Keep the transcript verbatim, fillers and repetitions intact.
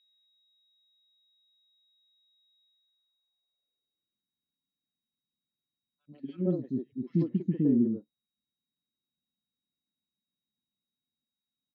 Biliyorum ki uçmuş bir şey gibi.